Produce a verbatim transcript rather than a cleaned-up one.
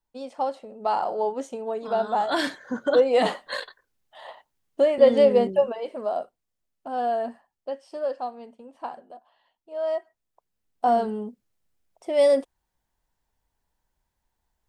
艺超群吧，我不行，我一般般。啊。所以所以在这边就嗯。没什么呃，在吃的上面挺惨的。因为，嗯。嗯，这边的